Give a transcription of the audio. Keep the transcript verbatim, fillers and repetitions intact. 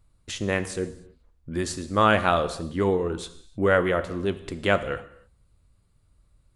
answered, "This is my house and yours, where we are to live together."